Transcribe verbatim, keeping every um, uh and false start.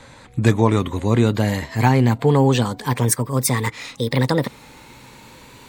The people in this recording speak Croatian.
De Gaulle je odgovorio da je Rajna puno uža od Atlantskog oceana i prema tome